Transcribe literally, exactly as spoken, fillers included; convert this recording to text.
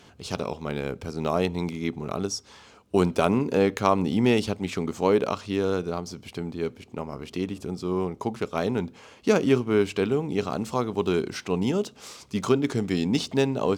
Ich hatte auch meine Personalien hingegeben und alles. Und dann äh, kam eine E-Mail, ich hatte mich schon gefreut, ach hier, da haben sie bestimmt hier best- nochmal bestätigt und so und guckte rein und ja, Ihre Bestellung, Ihre Anfrage wurde storniert. Die Gründe können wir Ihnen nicht nennen, aus